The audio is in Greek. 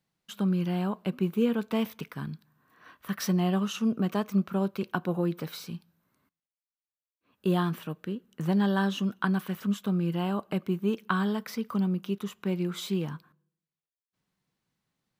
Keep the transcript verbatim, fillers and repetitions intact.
στο μοιραίο επειδή ερωτεύτηκαν. Θα ξενερώσουν μετά την πρώτη απογοήτευση. Οι άνθρωποι δεν αλλάζουν αν αφαιθούν στο μοιραίο επειδή άλλαξε η οικονομική τους περιουσία.